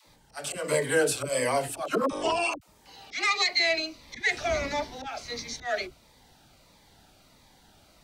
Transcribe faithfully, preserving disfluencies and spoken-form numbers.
I can't make it in today. I fucked her. You know what, Danny? You've been calling an awful lot since you started.